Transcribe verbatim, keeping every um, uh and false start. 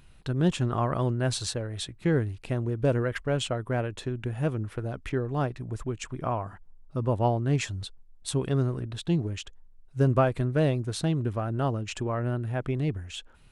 To mention our own necessary security, can we better express our gratitude to heaven for that pure light with which we are, above all nations, so eminently distinguished, than by conveying the same divine knowledge to our unhappy neighbors?